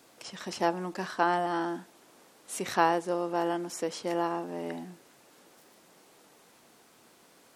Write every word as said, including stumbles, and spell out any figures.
כשחשבנו ככה על השיחה הזו ועל הנושא שלה, ו...